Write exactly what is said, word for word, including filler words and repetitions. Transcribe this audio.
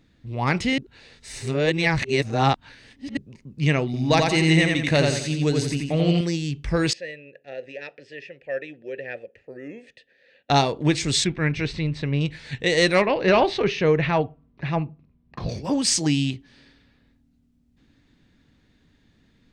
wanted. You know, lucked into him because he was the only person uh, the opposition party would have approved, uh, which was super interesting to me. It, it it also showed how how closely